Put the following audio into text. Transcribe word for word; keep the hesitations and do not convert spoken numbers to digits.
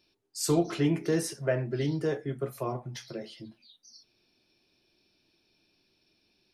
So klingt es, wenn Blinde über Farben sprechen.